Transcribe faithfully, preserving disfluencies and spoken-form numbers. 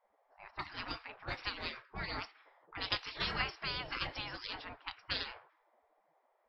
You certainly won't be drifting around corners when you get to highway speeds and diesel engine kicks in.